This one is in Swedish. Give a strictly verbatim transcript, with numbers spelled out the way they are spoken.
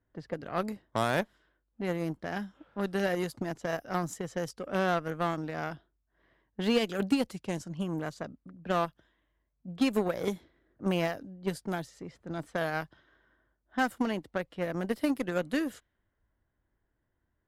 faktiska drag. Nej. Det är det ju inte. Och det där just med att så här, anse sig stå över vanliga regler. Och det tycker jag är en sån himla så här, bra giveaway med just narcissisten. Att säga, här får man inte parkera, men det tänker du att du